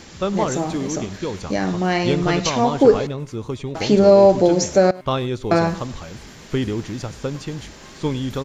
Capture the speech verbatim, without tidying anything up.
斑马人就有点掉价了。眼看着大妈是白娘子和雄黄酒楼出真面，大爷也索性摊牌子，飞流直下三千纸，送你一张